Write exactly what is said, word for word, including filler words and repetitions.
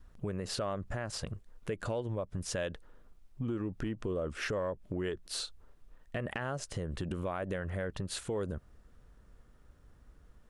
When they saw him passing, they called him up and said, "Little people have sharp wits," and asked him to divide their inheritance for them.